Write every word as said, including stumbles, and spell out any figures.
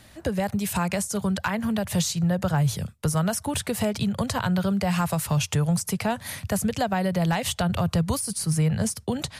bewerten die Fahrgäste rund hundert verschiedene Bereiche. Besonders gut gefällt ihnen unter anderem der H V V-Störungsticker, dass mittlerweile der Live-Standort der Busse zu sehen ist und